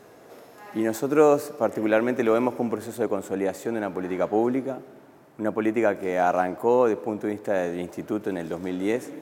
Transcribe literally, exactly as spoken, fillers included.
Y nosotros particularmente lo vemos como un proceso de consolidación de una política pública, una política que arrancó desde el punto de vista del Instituto en el dos mil diez.